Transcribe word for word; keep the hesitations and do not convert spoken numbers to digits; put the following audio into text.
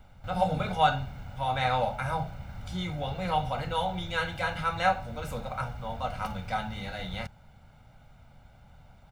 แล้วพอผมไม่ผ่อนพ่อแม่ก็บอกอ้าวขี้หวงไม่ยอมผ่อนให้น้องมีงานมีการทำแล้วผมก็เลยสวนกับอ้าวน้องก็ทำเหมือนกันนี่อะไรอย่างเงี้ย